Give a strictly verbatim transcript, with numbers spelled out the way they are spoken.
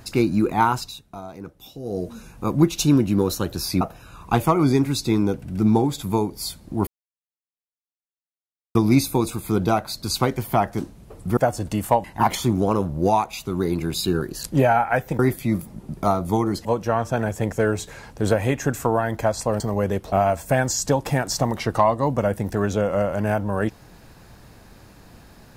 You asked uh, in a poll, uh, which team would you most like to see? I thought it was interesting that the most votes were, the least votes were for the Ducks, despite the fact that that's a default. Actually want to watch the Rangers series. Yeah, I think very few uh, voters vote Jonathan. I think there's there's a hatred for Ryan Kesler in the way they play. Uh, fans still can't stomach Chicago, but I think there is a, a, an admiration.